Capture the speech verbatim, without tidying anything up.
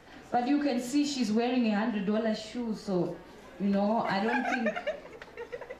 But you can see she's wearing a hundred dollar shoe, so, you know, I don't think